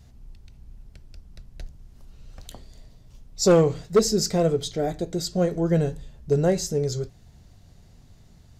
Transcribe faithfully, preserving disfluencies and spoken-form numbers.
So this is kind of abstract at this point. We're gonna, the nice thing is with